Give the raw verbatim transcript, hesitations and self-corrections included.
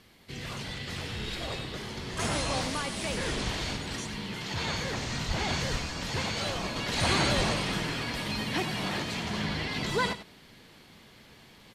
My fate.